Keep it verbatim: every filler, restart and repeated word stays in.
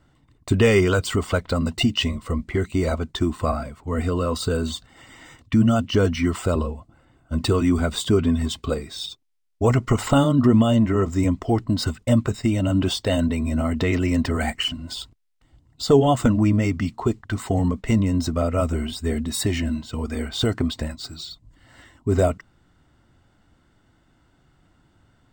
Today, let's reflect on the teaching from Pirkei Avot two five, where Hillel says, "Do not judge your fellow until you have stood in his place." What a profound reminder of the importance of empathy and understanding in our daily interactions. So often we may be quick to form opinions about others, their decisions, or their circumstances, without